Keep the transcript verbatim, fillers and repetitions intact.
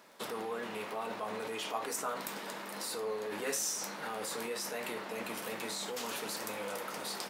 the world, Nepal, Bangladesh, Pakistan. So yes, uh, so yes, thank you, thank you, thank you so much for sending it across.